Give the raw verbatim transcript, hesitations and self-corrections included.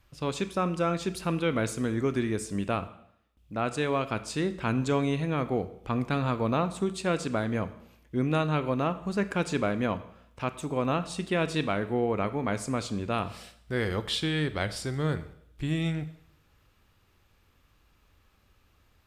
그래서 십삼 장 십삼 절 말씀을 읽어드리겠습니다. 낮에와 같이 단정히 행하고 방탕하거나 술 취하지 말며 음란하거나 호색하지 말며 다투거나 시기하지 말고 라고 말씀하십니다. 네, 역시 말씀은 being